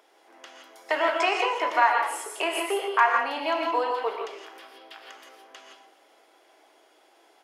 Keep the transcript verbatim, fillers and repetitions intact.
The rotating device is the aluminium bull pulley.